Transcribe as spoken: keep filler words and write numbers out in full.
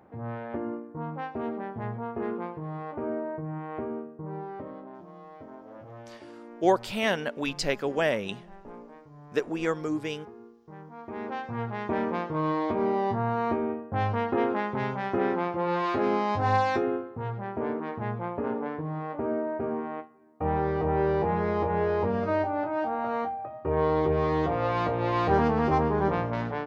Or can we take away that we are moving